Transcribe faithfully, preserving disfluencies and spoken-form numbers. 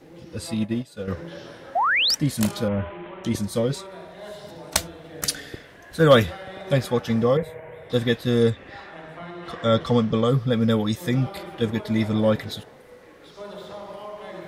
a C D, so decent, uh, decent size. So anyway, thanks for watching, guys. Don't forget to uh, comment below, let me know what you think. Don't forget to leave a like and subscribe.